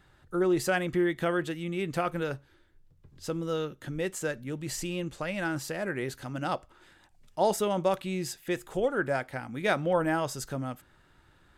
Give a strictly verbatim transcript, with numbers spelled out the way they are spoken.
early signing period coverage that you need and talking to some of the commits that you'll be seeing playing on Saturdays coming up. Also on Bucky's fifth quarter dot com, we got more analysis coming up.